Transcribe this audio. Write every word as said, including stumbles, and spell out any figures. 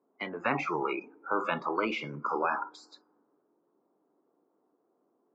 and eventually her ventilation collapsed.